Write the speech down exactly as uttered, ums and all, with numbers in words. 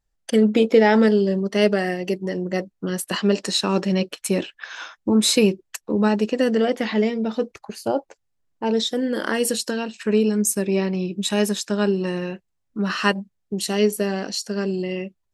كانت بيئة العمل متعبة جدا بجد، ما استحملتش اقعد هناك كتير ومشيت. وبعد كده دلوقتي حاليا باخد كورسات علشان عايزة اشتغل فريلانسر، يعني مش عايزة اشتغل آه، مع حد، مش عايزة اشتغل